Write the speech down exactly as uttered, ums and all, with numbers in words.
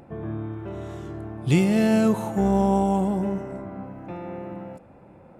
烈火